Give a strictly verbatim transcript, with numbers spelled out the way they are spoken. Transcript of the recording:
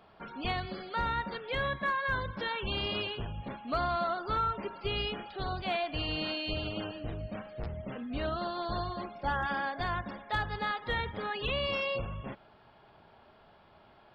Myanmar the muta lottery, more good together. Muta.